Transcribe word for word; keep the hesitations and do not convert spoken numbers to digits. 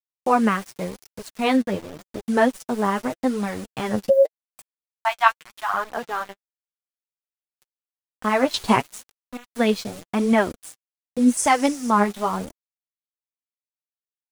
Four Masters was translated with most elaborate and learned annotations by Doctor John O'Donoghue. Irish text, translation, and notes in seven large volumes.